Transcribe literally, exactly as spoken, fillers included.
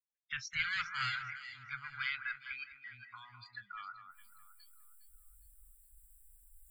to steal a hug and give away the feet and alms to God.